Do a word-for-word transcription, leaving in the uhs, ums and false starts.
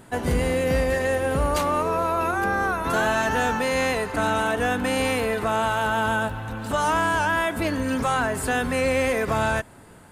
தாரமே தாரமே வா வாழ்வில் வாசமே வா.